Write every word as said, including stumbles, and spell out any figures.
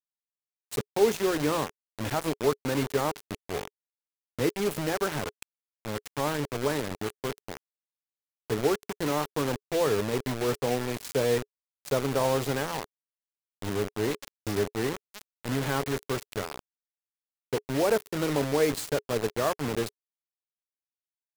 Suppose you're young and haven't worked many jobs before. Maybe you've never had a job and are trying to land your first one. The work you can offer an employer may be worth only, say, seven dollars an hour. You agree? You agree? And you have your first job. But what if the minimum wage set by the government is